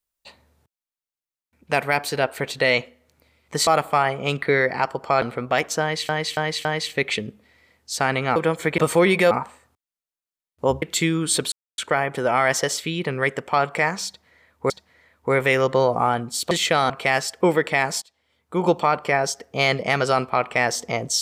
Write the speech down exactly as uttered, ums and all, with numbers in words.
that wraps it up for today. The Spotify, Anchor, Apple Pod from Bite Size Size Size Size Fiction. Signing off. Oh, don't forget, before you go off, well, to subscribe to the R S S feed and rate the podcast. We're, we're available on Spotify, Overcast, Google Podcast, and Amazon Podcast, and